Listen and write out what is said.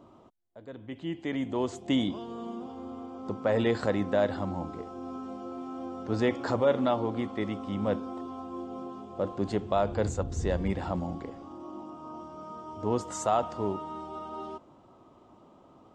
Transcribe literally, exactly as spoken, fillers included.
अगर बिकी तेरी दोस्ती तो पहले खरीदार हम होंगे। तुझे खबर ना होगी तेरी कीमत, पर तुझे पाकर सबसे अमीर हम होंगे। दोस्त साथ हो